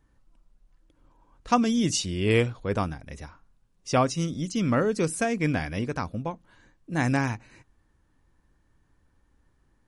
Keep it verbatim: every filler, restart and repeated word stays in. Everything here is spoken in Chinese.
他们一起回到奶奶家，小青一进门就塞给奶奶一个大红包。奶奶，